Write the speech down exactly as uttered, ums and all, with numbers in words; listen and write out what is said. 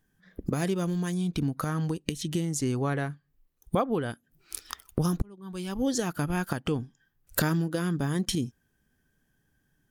baali bamumanyi nti mukambwe ekigenze ewala. Wabula Wampologoma bwe yabuuza akaba akato kaamugamba nti